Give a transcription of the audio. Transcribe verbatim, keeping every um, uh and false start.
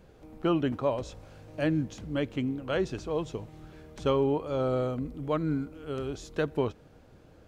building cars and making races also. So um, one uh, step was